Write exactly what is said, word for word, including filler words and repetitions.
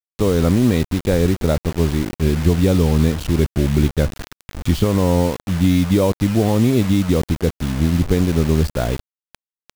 e la mimetica è ritratto così eh, giovialone su Repubblica. Ci sono gli idioti buoni e gli idioti cattivi, dipende da dove stai.